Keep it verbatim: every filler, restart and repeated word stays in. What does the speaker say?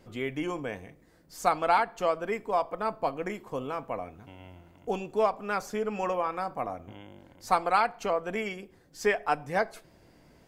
JDU में है, सम्राट चौधरी को अपना पगड़ी खोलना पड़ा ना, उनको अपना सिर मुड़वाना पड़ा ना। सम्राट चौधरी से अध्यक्ष